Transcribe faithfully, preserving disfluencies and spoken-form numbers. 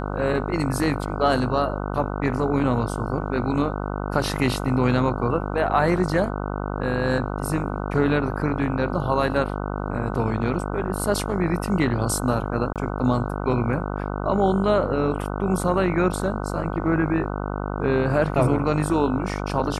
e, benim zevkim galiba top birde oyun havası olur ve bunu kaşık eşliğinde oynamak olur. Ve ayrıca e, bizim köylerde, kır düğünlerde halaylar e, da oynuyoruz. Böyle saçma bir ritim geliyor aslında arkadan. Çok da mantıklı olmuyor. Ama onda e, tuttuğumuz halayı görsen sanki böyle bir e, herkes Tabii. organize olmuş, çalışmış.